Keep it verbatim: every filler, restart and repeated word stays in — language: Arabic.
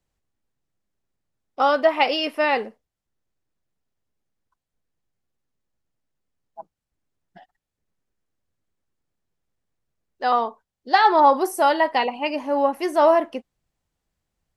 اه، ده حقيقي فعلا. اه، لا، ما هو بص اقول لك على حاجه، هو في ظواهر كتير.